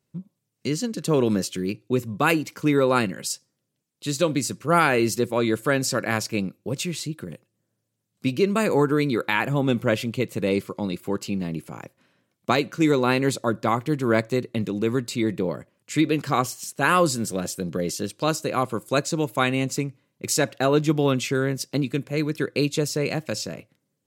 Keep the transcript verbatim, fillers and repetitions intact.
isn't a total mystery with Bite clear aligners. Just don't be surprised if all your friends start asking, what's your secret? Begin by ordering your at-home impression kit today for only fourteen ninety-five. Bite clear aligners are doctor-directed and delivered to your door. Treatment costs thousands less than braces, plus they offer flexible financing, accept eligible insurance, and you can pay with your H S A F S A.